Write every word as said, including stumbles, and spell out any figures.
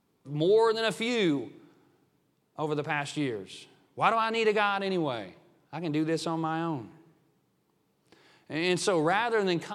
more than a few over the past years. Why do I need a God anyway? I can do this on my own. And so rather than